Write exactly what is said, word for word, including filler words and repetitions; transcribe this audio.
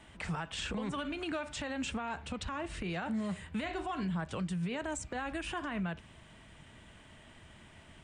Quatsch. Hm. Unsere Minigolf-Challenge war total fair. Hm. Wer gewonnen hat und wer das Bergische Heimat